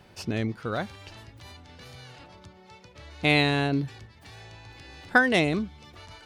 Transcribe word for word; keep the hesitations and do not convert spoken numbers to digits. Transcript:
This name correct. And her name